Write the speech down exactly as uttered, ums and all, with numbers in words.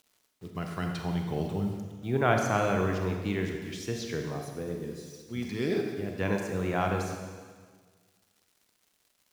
with my friend Tony Goldwyn. You and I saw that originally in theaters with your sister in Las Vegas. We did? Yeah, Dennis Iliadis.